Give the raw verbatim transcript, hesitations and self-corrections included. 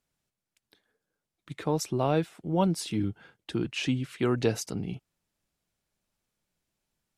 Because life wants you to achieve your destiny.